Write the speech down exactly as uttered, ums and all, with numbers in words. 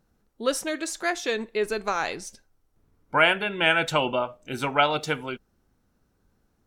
Listener discretion is advised. Brandon, Manitoba is a relatively